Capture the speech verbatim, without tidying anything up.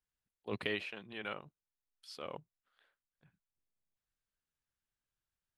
location, you know. So